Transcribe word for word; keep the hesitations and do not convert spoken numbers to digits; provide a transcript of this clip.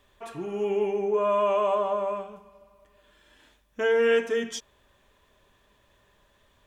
tua et